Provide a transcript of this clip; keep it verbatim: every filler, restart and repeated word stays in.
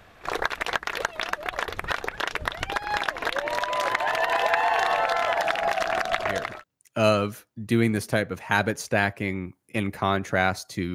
Of doing this type of habit stacking in contrast to